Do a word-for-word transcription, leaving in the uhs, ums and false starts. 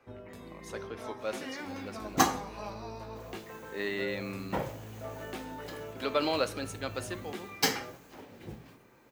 Un sacré faux pas cette semaine, la semaine dernière. Et globalement, la semaine s'est bien passée pour vous ?